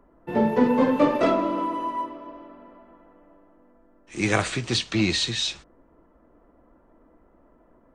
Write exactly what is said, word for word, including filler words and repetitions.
Η γραφή της ποίησης